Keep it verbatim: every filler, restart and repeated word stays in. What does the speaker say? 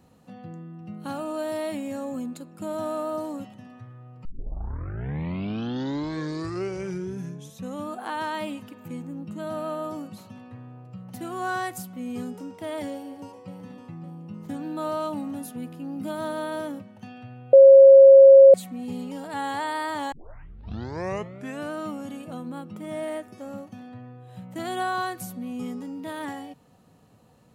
I wear your winter coat so I keep feeling close to what's beyond compare. The moments waking up, touch me in your eyes, beauty on my pillow that haunts me in the night.